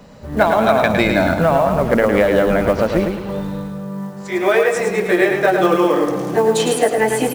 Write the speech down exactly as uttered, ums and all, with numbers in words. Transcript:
No, en Argentina. No, no creo que haya una cosa así. Si no eres indiferente al dolor,